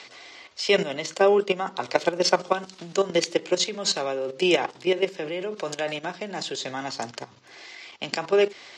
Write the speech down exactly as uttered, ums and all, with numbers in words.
siendo en esta última Alcázar de San Juan, donde este próximo sábado, día diez de febrero, pondrán imagen a su Semana Santa. En Campo de